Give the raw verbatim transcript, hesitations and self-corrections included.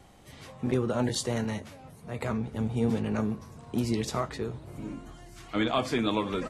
and be able to understand that, like, I'm, I'm human and I'm easy to talk to. I mean, I've seen a lot of the